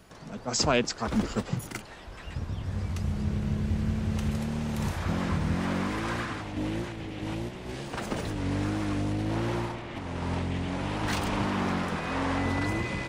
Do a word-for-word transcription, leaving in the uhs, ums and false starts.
Das war jetzt gerade ein Trip.